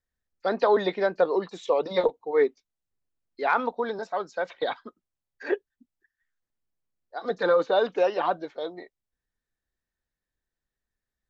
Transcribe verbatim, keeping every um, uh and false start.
فانت قول لي كده، انت قلت السعوديه والكويت. يا عم كل الناس عاوزه تسافر يا عم. يا عم انت لو سالت اي حد فاهمني.